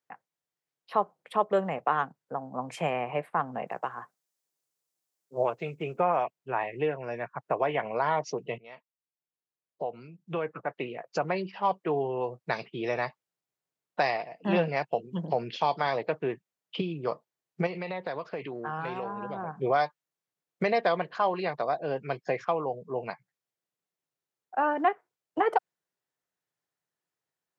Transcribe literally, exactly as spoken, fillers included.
อะ ชอบ ชอบเรื่องไหนบ้าง? ลอง ลองแชร์ให้ฟังหน่อยได้เปล่าคะ? โอ้โฮ จริง ๆ ก็หลายเรื่องเลยนะครับ แต่ว่าอย่างล่าสุด อย่างเงี้ย ผมโดยปกติอะจะไม่ชอบดูหนังผีเลยนะ แต่อืม เรื่องเนี้ยผม อือฮึ ผมชอบมากเลย ก็คือที่หยด ไม่ ไม่แน่ใจว่าเคยดูอในโรงหรือเปล่าครับ? า หรือว่า ไม่แน่ใจว่ามันเข้าหรือยัง แต่ว่า เออ มันเคยเข้าโรง โรงหนัง เออ น่า น่าจะ